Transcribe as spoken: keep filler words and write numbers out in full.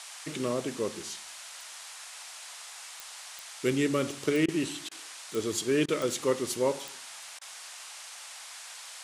Gnade Gottes. Wenn jemand predigt, dass es rede als Gottes Wort,